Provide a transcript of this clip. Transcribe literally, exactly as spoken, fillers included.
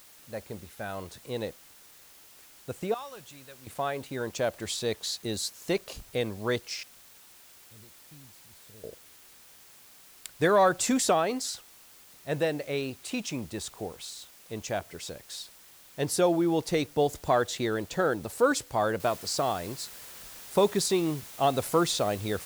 that can be found in it. The theology that we find here in chapter six is thick and rich, and it feeds the soul. There are two signs and then a teaching discourse in chapter six. And so we will take both parts here in turn. The first part about the signs, focusing on the first sign here,